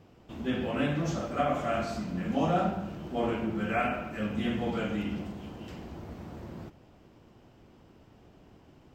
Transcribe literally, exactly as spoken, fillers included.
de ponernos a trabajar sin demora por recuperar el tiempo perdido.